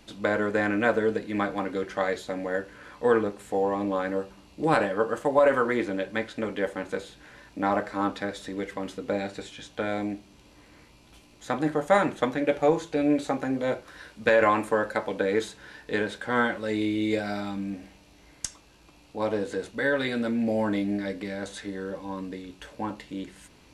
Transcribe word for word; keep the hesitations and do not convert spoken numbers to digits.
better than another that you might want to go try somewhere or look for online or whatever, or for whatever reason. It makes no difference. It's not a contest to see which one's the best. It's just um, something for fun, something to post and something to bet on for a couple days. It is currently, um, what is this, barely in the morning, I guess, here on the twentieth.